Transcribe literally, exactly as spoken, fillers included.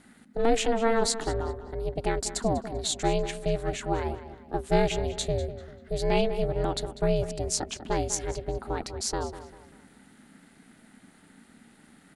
The motion aroused Clement, and he began to talk in a strange, feverish way of Virginie too, whose name he would not have breathed in such a place had he been quite himself.